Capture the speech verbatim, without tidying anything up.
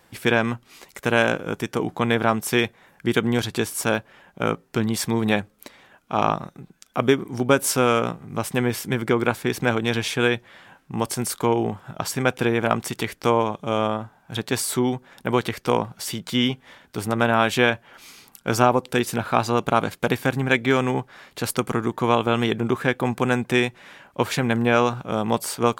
firem, které tyto úkony v rámci výrobního řetězce plní smluvně. A aby vůbec vlastně my, my v geografii jsme hodně řešili mocenskou asymetrii v rámci těchto uh, řetězců nebo těchto sítí. To znamená, že závod, který se nacházel právě v periferním regionu, často produkoval velmi jednoduché komponenty, ovšem neměl uh, moc velkou